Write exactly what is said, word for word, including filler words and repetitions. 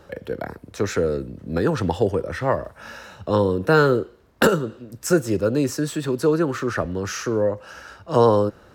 对吧？就是没有什么后悔的事儿。嗯，但自己的内心需求究竟是什么？是，呃，